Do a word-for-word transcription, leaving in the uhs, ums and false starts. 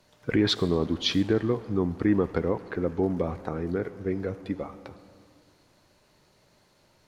Riescono ad ucciderlo non prima però che la bomba a timer venga attivata.